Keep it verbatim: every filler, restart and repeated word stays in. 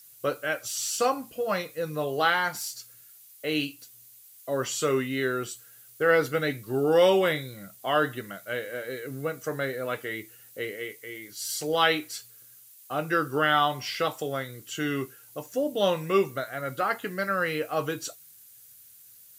But at some point in the last eight or so years, there has been a growing argument. It went from a like a a, a slight underground shuffling to a full-blown movement, and a documentary of its